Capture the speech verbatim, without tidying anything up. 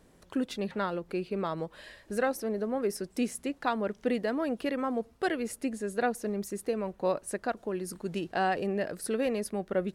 ključnih nalog, ki jih imamo. Zdravstveni domovi so tisti, kamor pridemo in kjer imamo prvi stik z zdravstvenim sistemom, ko se karkoli zgodi. In v Sloveniji smo upravičeni